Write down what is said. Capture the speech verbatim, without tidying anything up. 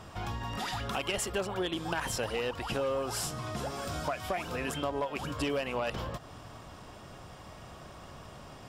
I guess it doesn't really matter here because, quite frankly, there's not a lot we can do anyway.